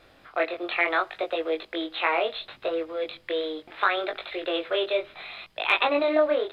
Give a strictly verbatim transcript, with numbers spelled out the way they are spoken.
or didn't turn up, that they would be charged, they would be fined up to three days' wages. And in a low wage